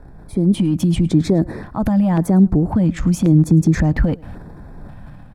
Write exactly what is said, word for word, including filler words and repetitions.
选举继续执政，澳大利亚将不会出现经济衰退。